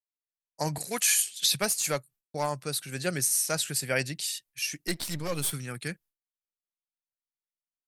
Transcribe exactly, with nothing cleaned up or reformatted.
En gros, tu je sais pas si tu vas croire un peu à ce que je vais dire, mais sache que c'est véridique. Je suis équilibreur de souvenirs, OK?